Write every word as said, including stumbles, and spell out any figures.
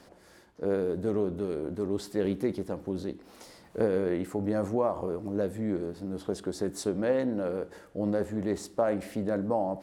euh, de, de, de l'austérité qui est imposée. Euh, il faut bien voir, on l'a vu, ne serait-ce que cette semaine, euh, on a vu l'Espagne finalement